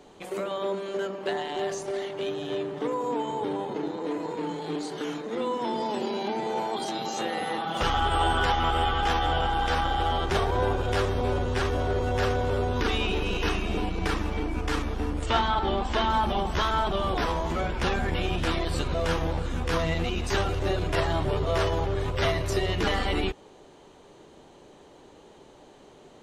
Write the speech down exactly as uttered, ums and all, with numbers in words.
From the past, he rose, rose and said, follow me, follow, follow, follow. Over thirty years ago, when he took them down below, and tonight he